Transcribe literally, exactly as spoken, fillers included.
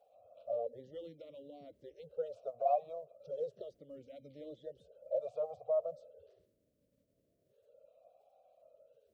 Um, he's really done a lot to increase the value to his customers at the dealerships and the service departments.